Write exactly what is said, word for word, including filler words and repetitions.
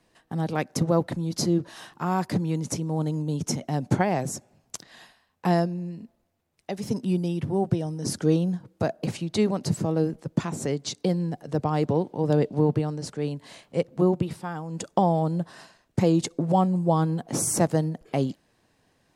And I'd like to welcome you to our community morning meeting um, prayers. Um, everything you need will be on the screen, but if you do want to follow the passage in the Bible, although it will be on the screen, it will be found on page one one seven eight.